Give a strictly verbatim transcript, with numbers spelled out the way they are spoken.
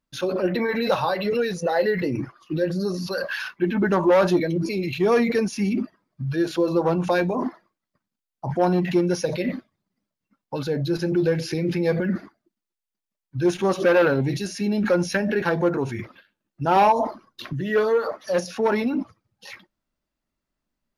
So ultimately the heart, you know, is dilating. So that is a little bit of logic. And here you can see this was the one fiber. Upon it came the second. Also adjacent to that, same thing happened. This was parallel, which is seen in concentric hypertrophy. Now we are as for in